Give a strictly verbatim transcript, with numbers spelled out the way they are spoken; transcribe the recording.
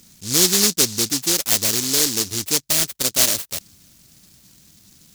मोजणी पद्धतीचेर आदारिल्ले लघुचे पांच प्रकार आसतात.